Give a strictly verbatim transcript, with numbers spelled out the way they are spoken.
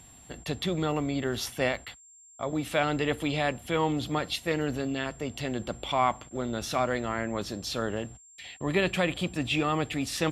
to two millimeters thick. Uh, we found that if we had films much thinner than that, they tended to pop when the soldering iron was inserted. And we're going to try to keep the geometry simple.